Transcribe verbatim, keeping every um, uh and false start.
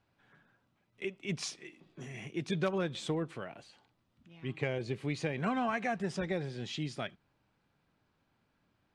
it, it's it's a double-edged sword for us. Yeah. Because if we say, no, no, I got this, I got this, and she's like,